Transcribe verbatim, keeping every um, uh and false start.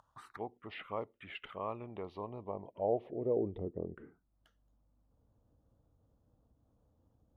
Struck beschreibt die Strahlen der Sonne beim Auf- oder Untergang.